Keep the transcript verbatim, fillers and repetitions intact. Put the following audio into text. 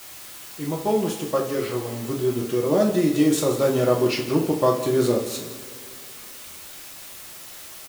И мы полностью поддерживаем выдвинутую Ирландией идею создания рабочей группы по активизации.